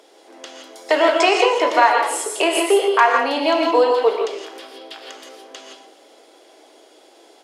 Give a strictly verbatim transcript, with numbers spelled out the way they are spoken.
The rotating device is the aluminium bull pulley.